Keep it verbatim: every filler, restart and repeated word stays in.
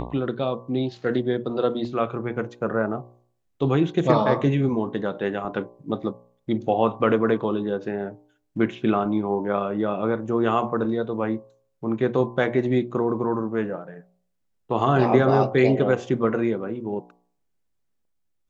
लड़का अपनी स्टडी पे पंद्रह बीस लाख रुपए खर्च कर रहा है ना, तो भाई उसके फिर हाँ पैकेज भी मोटे जाते हैं। जहां तक मतलब कि बहुत बड़े बड़े कॉलेज ऐसे हैं, बिट्स पिलानी हो गया, या अगर जो यहाँ पढ़ लिया तो भाई उनके तो पैकेज भी करोड़ करोड़ रुपए जा रहे हैं। तो हाँ, क्या इंडिया में बात कर पेइंग रहे हो। कैपेसिटी बढ़ रही है भाई बहुत।